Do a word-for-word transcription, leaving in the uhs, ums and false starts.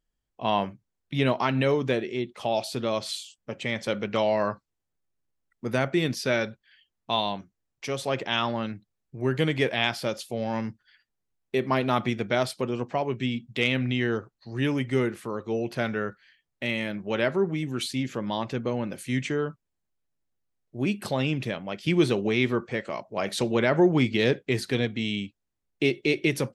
Um, you know, I know that it costed us a chance at Bedard. With that being said, um, just like Allen, we're going to get assets for him. It might not be the best, but it'll probably be damn near really good for a goaltender. And whatever we receive from Montembeault in the future, we claimed him like he was a waiver pickup. Like, so whatever we get is going to be, it, it, it's a